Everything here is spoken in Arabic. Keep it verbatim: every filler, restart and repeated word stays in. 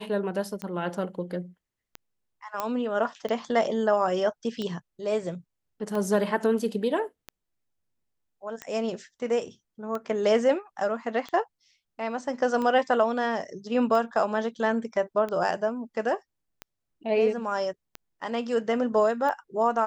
رحلة المدرسة طلعتها لكم كده؟ انا عمري ما رحت رحله الا وعيطت فيها لازم. بتهزري حتى وانتي كبيرة؟ ولا يعني في ابتدائي اللي هو كان لازم اروح الرحله. يعني مثلا كذا مره يطلعونا دريم بارك او ماجيك لاند، كانت برضو اقدم وكده. ايوه. لازم اعيط. انا اجي قدام البوابه واقعد